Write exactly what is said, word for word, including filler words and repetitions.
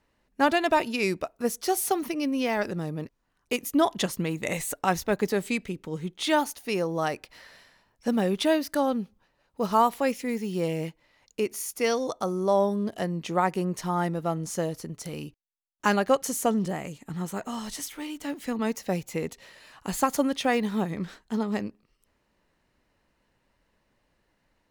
Now, I don't know about you, but there's just something in the air at the moment. It's not just me, this. I've spoken to a few people who just feel like the mojo's gone. We're halfway through the year. It's still a long and dragging time of uncertainty. And I got to Sunday and I was like, oh, I just really don't feel motivated. I sat on the train home and I went,